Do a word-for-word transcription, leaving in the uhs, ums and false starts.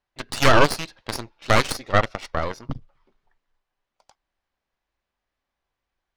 ein Tier aussieht, dessen Fleisch sie gerade verspeisen.